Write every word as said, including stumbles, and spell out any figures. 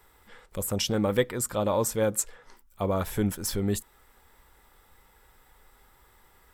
was dann schnell mal weg ist, gerade auswärts. Aber fünf ist für mich